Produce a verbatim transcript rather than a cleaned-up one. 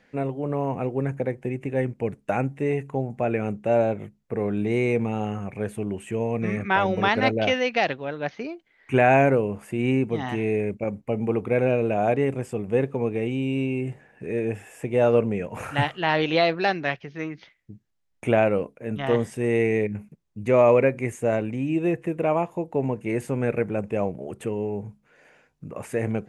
algunos, algunas características importantes como para levantar problemas, M- resoluciones, para Más involucrar humanas que la... de cargo, algo así. Claro, sí, Ya. porque para involucrar a la área y resolver, como que ahí eh, se queda dormido. La- las habilidades blandas que se dice. Claro, Ya. entonces yo ahora que salí de este trabajo, como que eso me he replanteado mucho. O sea, me